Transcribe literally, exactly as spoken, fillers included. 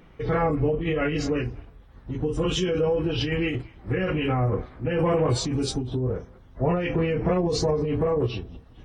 Hram dobija izgled i potvrđuje da ovdje živi verni narod, ne varvarski bez kulture, onaj koji je pravoslavni i pravočit.